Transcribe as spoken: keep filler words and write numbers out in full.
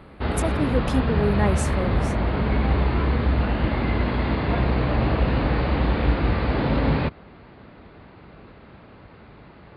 It's like we heard people were nice folks.